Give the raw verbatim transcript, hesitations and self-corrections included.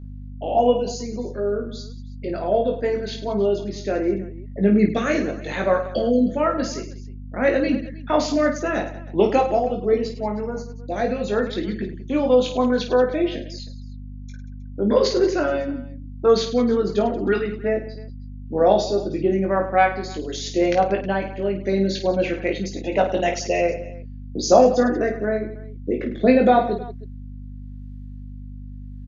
all of the single herbs in all the famous formulas we studied, and then we buy them to have our own pharmacy, right? I mean, how smart's that? Look up all the greatest formulas, buy those herbs so you can fill those formulas for our patients. But most of the time, those formulas don't really fit. We're also at the beginning of our practice, so we're staying up at night filling famous formulas for patients to pick up the next day. Results aren't that great. They complain about the